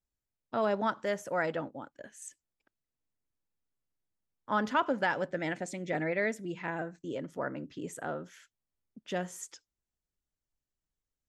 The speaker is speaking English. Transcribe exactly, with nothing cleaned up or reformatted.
oh, I want this or I don't want this. On top of that, with the manifesting generators, we have the informing piece of just